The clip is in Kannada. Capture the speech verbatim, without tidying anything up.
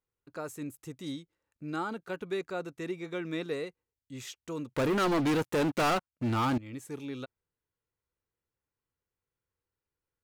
ಹಣಕಾಸಿನ್ ಸ್ಥಿತಿ ನಾನ್ ಕಟ್ಬೇಕಾದ್ ತೆರಿಗೆಗಳ್ ಮೇಲೆ ಇಷ್ಟೊಂದ್ ಪರಿಣಾಮ ಬೀರತ್ತೆ ಅಂತ ನಾನ್ ಎಣಿಸಿರ್ಲಿಲ್ಲ.